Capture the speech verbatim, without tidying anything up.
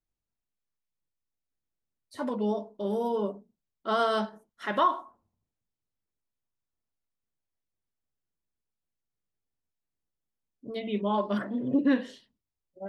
差不多哦。呃，海豹。你礼貌吧？